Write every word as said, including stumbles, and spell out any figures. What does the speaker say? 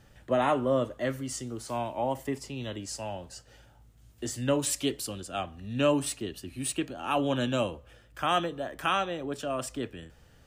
But I love every single song, all fifteen of these songs. There's no skips on this album. No skips. If you skip it, I want to know. Comment that. Comment what y'all skipping.